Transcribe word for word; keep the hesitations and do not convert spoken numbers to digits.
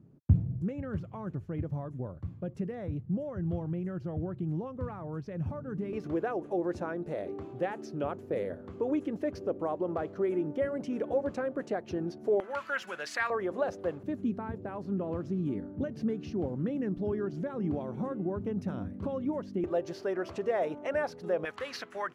Mainers aren't afraid of hard work, but today, more and more Mainers are working longer hours and harder days without overtime pay. That's not fair. But we can fix the problem by creating guaranteed overtime protections for workers with a salary of less than fifty-five thousand dollars a year. Let's make sure Maine employers value our hard work and time. Call your state legislators today and ask them if they support